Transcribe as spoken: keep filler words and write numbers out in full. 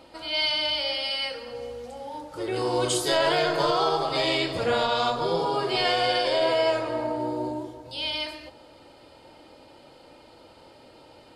Ключ церковний праву віру.